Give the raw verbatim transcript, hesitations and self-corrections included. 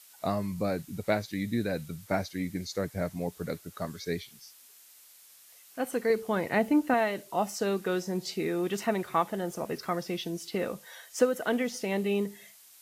Um, but the faster you do that, the faster you can start to have more productive conversations. That's a great point. I think that also goes into just having confidence about these conversations too. So it's understanding